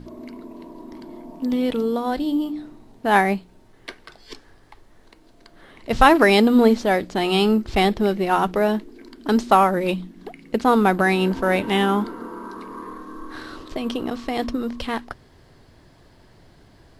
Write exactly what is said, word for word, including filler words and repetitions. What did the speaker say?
Little Lottie. Sorry. If I randomly start singing Phantom of the Opera, I'm sorry. It's on my brain for right now. I'm thinking of Phantom of Cap.